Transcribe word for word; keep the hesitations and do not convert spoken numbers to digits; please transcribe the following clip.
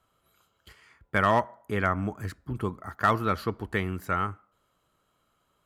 Però era appunto a causa della sua potenza